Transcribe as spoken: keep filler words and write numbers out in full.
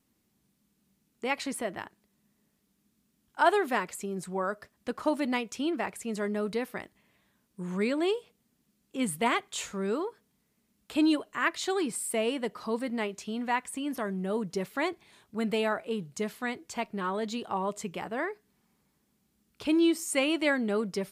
They actually said that. Other vaccines work. The COVID nineteen vaccines are no different. Really? Is that true? Can you actually say the COVID nineteen vaccines are no different when they are a different technology altogether? Can you say they're no different